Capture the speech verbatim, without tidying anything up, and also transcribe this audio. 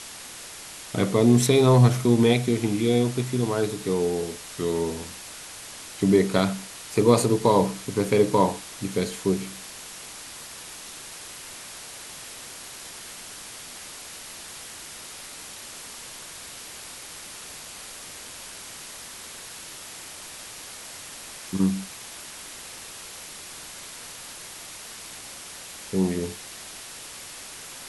Aí, pá, não sei não, acho que o Mac hoje em dia eu prefiro mais do que o, que o, que o B K. Você gosta do qual? Você prefere qual? De fast food? Hum, entendi.